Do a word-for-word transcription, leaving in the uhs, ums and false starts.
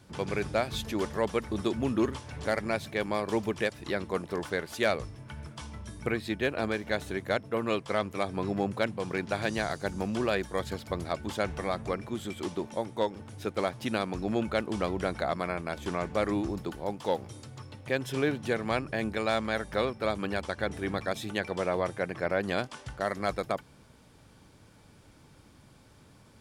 Pemerintah Stuart Robert untuk mundur karena skema Robodebt yang kontroversial. Presiden Amerika Serikat Donald Trump telah mengumumkan pemerintahannya akan memulai proses penghapusan perlakuan khusus untuk Hong Kong setelah China mengumumkan Undang-Undang Keamanan Nasional baru untuk Hong Kong. Kanselir Jerman Angela Merkel telah menyatakan terima kasihnya kepada warga negaranya karena tetap